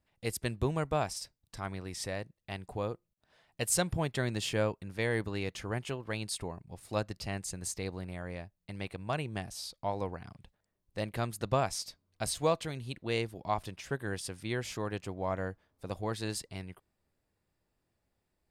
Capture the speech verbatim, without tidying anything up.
"It's been boom or bust," Tommy Lee said, end quote. At some point during the show, invariably a torrential rainstorm will flood the tents in the stabling area and make a muddy mess all around. Then comes the bust. A sweltering heat wave will often trigger a severe shortage of water for the horses and